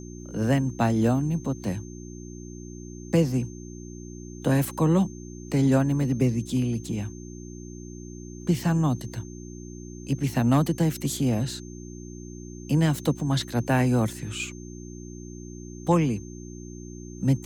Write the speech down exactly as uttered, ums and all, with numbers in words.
δεν παλιώνει ποτέ. Παιδί. Το εύκολο τελειώνει με την παιδική ηλικία. Πιθανότητα. Η πιθανότητα ευτυχίας είναι αυτό που μας κρατάει όρθιους. Πολύ. Με